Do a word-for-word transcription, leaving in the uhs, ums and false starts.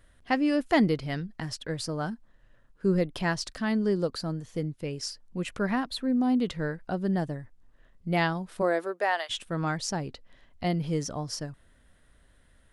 "Have you offended him?" asked Ursula, who had cast kindly looks on the thin face, which perhaps reminded her of another, now forever banished from our sight, and his also.